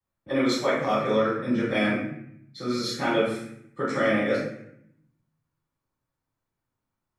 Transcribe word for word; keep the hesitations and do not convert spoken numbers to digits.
and it was quite popular in Japan. So this is kind of portraying, I guess,